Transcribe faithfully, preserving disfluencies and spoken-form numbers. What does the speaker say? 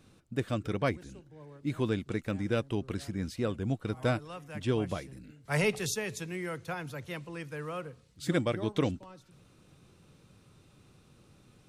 de Hunter Biden, hijo del precandidato presidencial demócrata Joe Biden. Sin embargo, Trump